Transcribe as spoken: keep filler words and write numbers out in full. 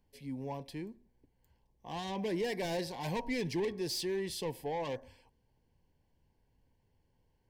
if you want to. Um, but yeah, guys, I hope you enjoyed this series so far.